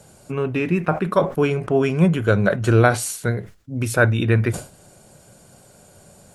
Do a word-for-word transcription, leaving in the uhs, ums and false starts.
Bunuh diri tapi kok puing-puingnya juga nggak jelas eh, bisa diidentifikasi.